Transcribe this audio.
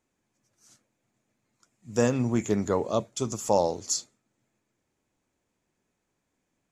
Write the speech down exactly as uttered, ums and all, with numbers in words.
Then we can go up to the falls.